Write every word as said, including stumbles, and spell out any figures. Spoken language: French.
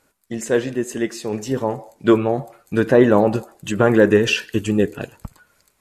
Il s'agit des sélections d'Iran, d'Oman, de Thaïlande, du Bangladesh et du Népal.